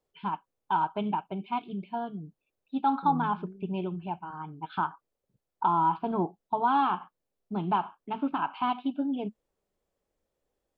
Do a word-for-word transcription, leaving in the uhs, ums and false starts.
หัดเอ่อเป็นแบบเป็นแพทย์อินเทิร์นที่ต้องเข้ามาฝึกจริงในโรงพยาบาลนะคะเอ่อสนุกเพราะว่าเหมือนแบบนักศึกษาแพทย์ที่เพิ่งเรียน